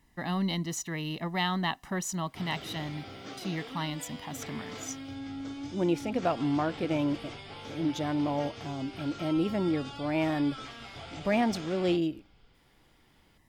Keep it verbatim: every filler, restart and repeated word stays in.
your own industry around that personal connection to your clients and customers. When you think about marketing in general, um, and, and even your brand, brands really